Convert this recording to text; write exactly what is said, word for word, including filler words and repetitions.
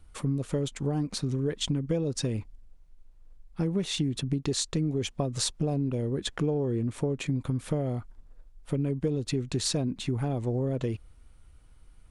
from the first ranks of the rich nobility. I wish you to be distinguished by the splendour which glory and fortune confer, for nobility of descent you have already.